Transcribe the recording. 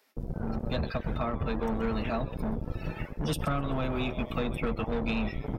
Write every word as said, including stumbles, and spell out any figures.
Getting a couple power play goals really helped. I'm just proud of the way we, we played throughout the whole game.